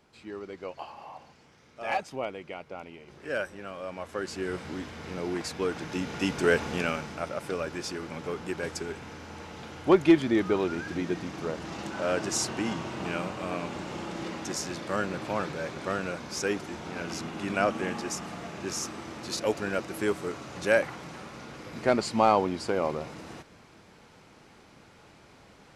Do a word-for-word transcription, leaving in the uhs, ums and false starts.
Year where they go, oh, that's uh, why they got Donnie Avery. Yeah, you know, uh, my first year, we you know we explored the deep deep threat. You know, and I, I feel like this year we're gonna go get back to it. What gives you the ability to be the deep threat? Uh, just speed. You know, um, just just burning the cornerback, burning the safety. You know, just getting out there and just just just opening up the field for Jack. You kind of smile when you say all that.